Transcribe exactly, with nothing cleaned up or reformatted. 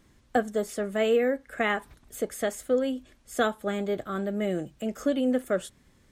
of the Surveyor craft successfully soft-landed on the Moon, including the first